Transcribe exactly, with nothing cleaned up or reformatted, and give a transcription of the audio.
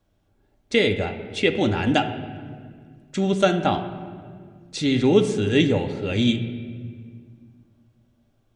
这个却不难的。朱三道：其如此有何意？